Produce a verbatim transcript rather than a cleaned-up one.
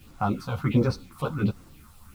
Um, so if we can just flip the